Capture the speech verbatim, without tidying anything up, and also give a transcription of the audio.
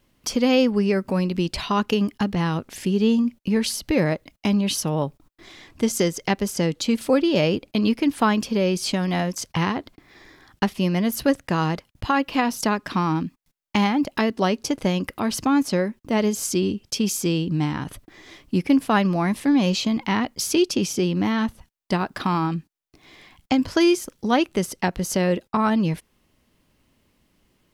Today we are going to be talking about feeding your spirit and your soul. This is episode two forty-eight, and you can find today's show notes at a few minutes with god podcast dot com. And I'd like to thank our sponsor, that is C T C Math. You can find more information at c t c math dot com. And please like this episode on your